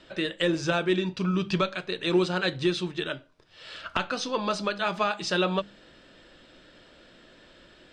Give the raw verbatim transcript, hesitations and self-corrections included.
Elzaabeliin tulluutti baqate yeroo isaan ajjeesuuf jedhan akkasuma ammas macaafaa isa lamma